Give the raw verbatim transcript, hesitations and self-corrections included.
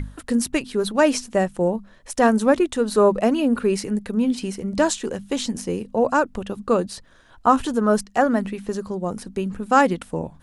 Conspicuous waste, therefore, stands ready to absorb any increase in the community's industrial efficiency or output of goods after the most elementary physical wants have been provided for.